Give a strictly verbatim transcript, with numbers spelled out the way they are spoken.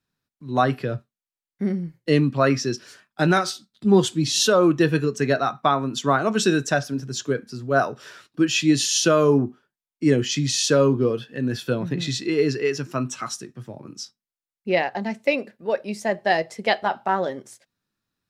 Leica mm. in places. And that must be so difficult to get that balance right. And obviously the testament to the script as well. But she is so, you know, she's so good in this film. Mm-hmm. I think she's, it is, it is a fantastic performance. Yeah. And I think what you said there, to get that balance,